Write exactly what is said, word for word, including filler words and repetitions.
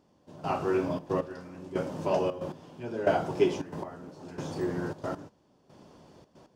operating loan program, and then you have to follow, you know, their application requirements and their security requirements.